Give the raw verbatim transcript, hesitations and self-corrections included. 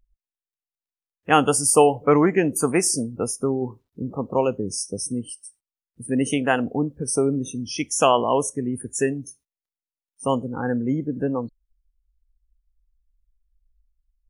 Ja, und das ist so beruhigend zu wissen, dass du in Kontrolle bist, dass nicht, dass wir nicht irgendeinem unpersönlichen Schicksal ausgeliefert sind, sondern einem liebenden und